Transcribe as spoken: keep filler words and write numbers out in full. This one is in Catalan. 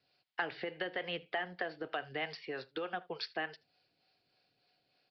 El fet de tenir tantes dependències dóna constància